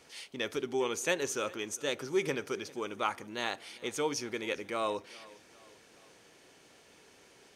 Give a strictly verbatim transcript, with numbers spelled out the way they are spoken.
you know, put the ball on the centre circle instead, because we're going to put this ball in the back of the net. It's obviously we're going to get the goal.